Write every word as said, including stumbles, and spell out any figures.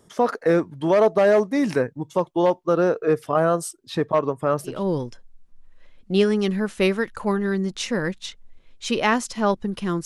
mutfak e, duvara dayalı değil de mutfak dolapları e, fayans şey pardon fayans demiştim. Old. Kneeling in her favorite corner in the church, she asked help and counsel.